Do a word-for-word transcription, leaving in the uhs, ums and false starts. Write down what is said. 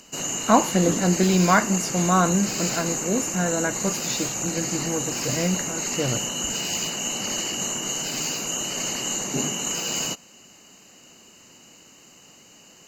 Auffällig an Billy Martins Romanen und einem Großteil seiner Kurzgeschichten sind die homosexuellen Charaktere.